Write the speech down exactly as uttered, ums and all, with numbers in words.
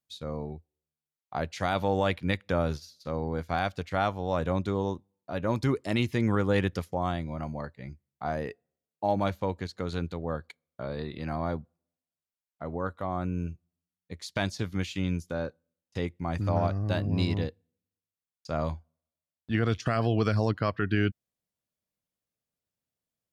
So I travel like Nick does. So if I have to travel, I don't do I don't do anything related to flying when I'm working. I all my focus goes into work. I you know I I work on expensive machines that take my thought no. that need it. So you got to travel with a helicopter, dude.